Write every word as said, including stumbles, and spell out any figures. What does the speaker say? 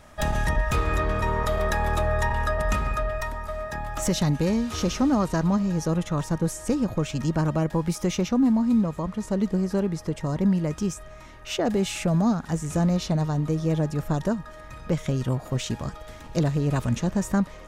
سه‌شنبه ششم آذر ماه هزار و چهارصد و سه خورشیدی برابر با بیست و ششم ماه نوامبر سال دو هزار و بیست و چهار میلادی است. شب شما عزیزان شنونده رادیو فردا به خیر و خوشی باد. الهه روانشاد هستم.